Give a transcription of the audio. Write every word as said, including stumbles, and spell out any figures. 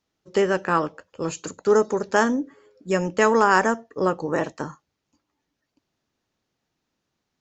Morter de calc l'estructura portant i amb teula àrab la coberta.